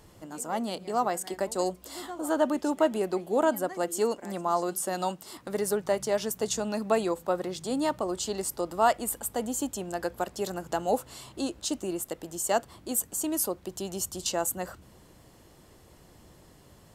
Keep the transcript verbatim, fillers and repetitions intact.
Название «Иловайский котел». За добытую победу город заплатил немалую цену. В результате ожесточенных боев повреждения получили сто два из ста десяти многоквартирных домов и четыреста пятьдесят из семисот пятидесяти частных.